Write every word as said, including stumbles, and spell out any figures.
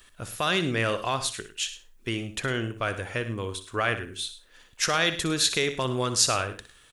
a fine male ostrich, being turned by the headmost riders, tried to escape on one side,